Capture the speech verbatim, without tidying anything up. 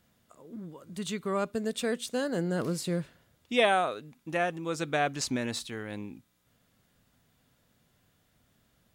Did you grow up in the church then, and that was your... Yeah, Dad was a Baptist minister, and